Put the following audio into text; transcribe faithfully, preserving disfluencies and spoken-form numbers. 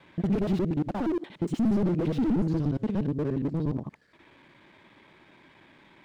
Si vous engagez, vous en avez les bons endroits.